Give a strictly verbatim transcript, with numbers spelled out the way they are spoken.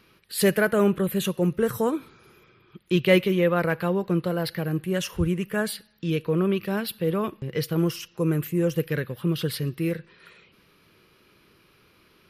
Se trata de un proceso complejo y que hay que llevar a cabo con todas las garantías jurídicas y económicas, pero estamos convencidos de que recogemos el sentir